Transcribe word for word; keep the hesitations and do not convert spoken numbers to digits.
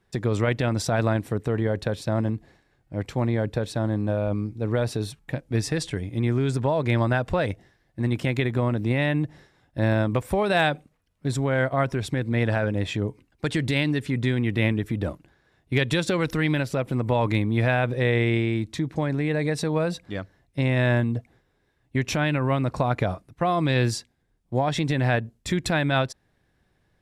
It goes right down the sideline for a thirty-yard touchdown and or twenty-yard touchdown, and um, the rest is is history. And you lose the ball game on that play, and then you can't get it going at the end. Um, before that is where Arthur Smith may have an issue. But you're damned if you do, and you're damned if you don't. You got just over three minutes left in the ball game. You have a two-point lead, I guess it was. Yeah. And you're trying to run the clock out. The problem is Washington had two timeouts.